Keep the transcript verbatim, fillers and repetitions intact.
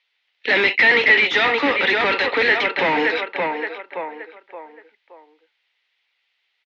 La meccanica di gioco ricorda quella di Pong.